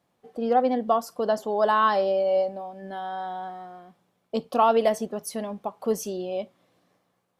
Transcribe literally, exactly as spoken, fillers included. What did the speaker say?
ti ritrovi nel bosco da sola e non, eh, e trovi la situazione un po' così.